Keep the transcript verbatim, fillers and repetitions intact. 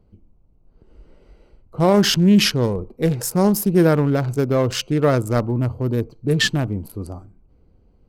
کاش میشد احساسی که در اون لحظه داشتی رو از زبون خودت بشنویم سوزان.